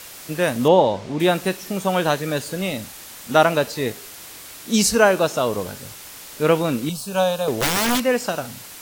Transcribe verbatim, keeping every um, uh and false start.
근데 너 우리한테 충성을 다짐했으니 나랑 같이 이스라엘과 싸우러 가자. 여러분, 이스라엘의 왕이 될 사람,